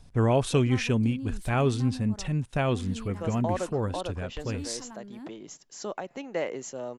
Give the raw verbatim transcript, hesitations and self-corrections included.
There also you shall meet with thousands and ten thousands who have gone before us to that place. So I think there is a